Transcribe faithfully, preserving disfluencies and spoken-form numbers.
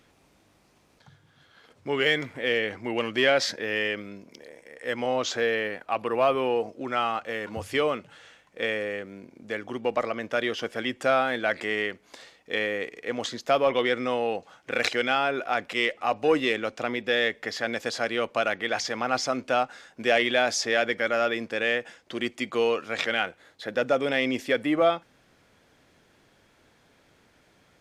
Muy bien, eh, muy buenos días. Eh, hemos eh, aprobado una eh, moción eh, del Grupo Parlamentario Socialista en la que eh, hemos instado al Gobierno regional a que apoye los trámites que sean necesarios para que la Semana Santa de Aila sea declarada de interés turístico regional. Se trata de una iniciativa